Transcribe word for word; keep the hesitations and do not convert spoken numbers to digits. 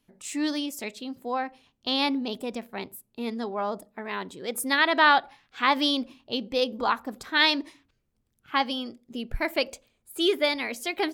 truly searching for and make a difference in the world around you. It's not about having a big block of time, having the perfect season or circumstance